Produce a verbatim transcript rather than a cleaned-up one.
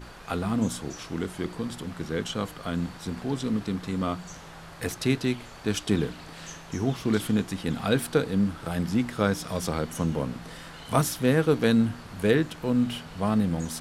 Alanus Hochschule für Kunst und Gesellschaft ein Symposium mit dem Thema Ästhetik der Stille. Die Hochschule findet sich in Alfter im Rhein-Sieg-Kreis außerhalb von Bonn. Was wäre, wenn Welt- und Wahrnehmungs